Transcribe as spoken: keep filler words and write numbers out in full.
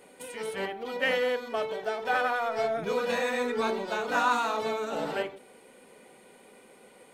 Sucez-nous des matons d'Ardard, nous des matons d'Ardard.